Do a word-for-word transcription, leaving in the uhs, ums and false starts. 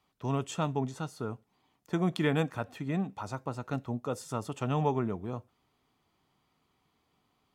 도너츠 한 봉지 샀어요. 퇴근길에는 갓 튀긴 바삭바삭한 돈가스 사서 저녁 먹으려고요.